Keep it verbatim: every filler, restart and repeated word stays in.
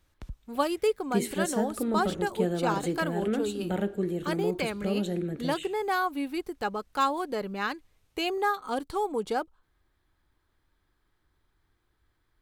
વૈદિક મંત્રનો સ્પષ્ટ ઉચ્ચાર કરવો જોઈએ અને તેમણે લગ્નના વિવિધ તબક્કાઓ દરમિયાન તેમના અર્થો મુજબ